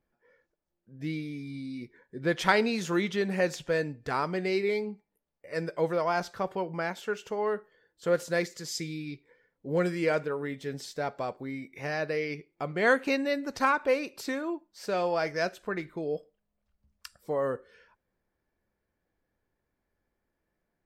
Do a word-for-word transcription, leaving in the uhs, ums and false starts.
the the Chinese region has been dominating and over the last couple of Masters Tour, so it's nice to see one of the other regions step up. We had a American in the top eight too, so like that's pretty cool for